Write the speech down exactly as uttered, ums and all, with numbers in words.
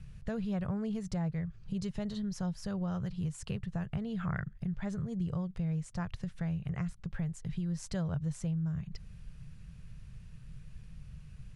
Though he had only his dagger, he defended himself so well that he escaped without any harm, and presently the old fairy stopped the fray and asked the prince if he was still of the same mind.